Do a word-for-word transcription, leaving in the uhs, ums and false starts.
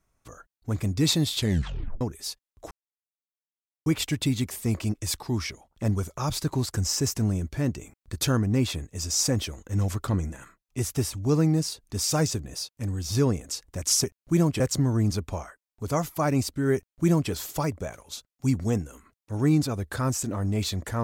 When conditions change, notice. Quick strategic thinking is crucial, and with obstacles consistently impending, determination is essential in overcoming them. It's this willingness, decisiveness, and resilience that sit. We don't just Marines apart. With our fighting spirit, we don't just fight battles, we win them. Marines are the constant our nation counts